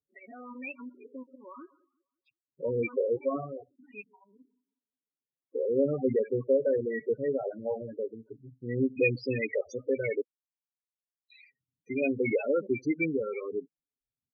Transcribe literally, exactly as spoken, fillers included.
Vậy đâu mấy ông chỉ tôi của ôi kệ quá. Kệ quá, bây giờ tôi tới đây nè, tôi thấy bà là ngon rồi, tôi cũng nếu đem xe cặp sắp tới đây được. Tiếng Anh tôi dở từ trước đến giờ rồi.